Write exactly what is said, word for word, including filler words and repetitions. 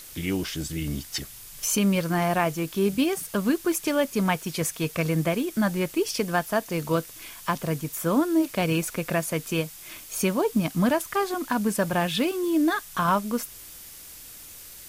И уж извините. Всемирное радио Кей Би Эс выпустило тематические календари на две тысячи двадцатый год о традиционной корейской красоте. Сегодня мы расскажем об изображении на август.